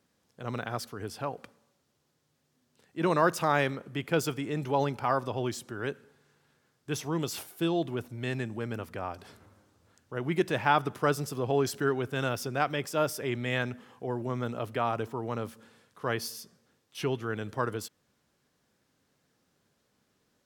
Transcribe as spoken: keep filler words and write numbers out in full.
and I'm going to ask for his help. You know, in our time, because of the indwelling power of the Holy Spirit, this room is filled with men and women of God, right? We get to have the presence of the Holy Spirit within us, and that makes us a man or woman of God if we're one of Christ's children and part of his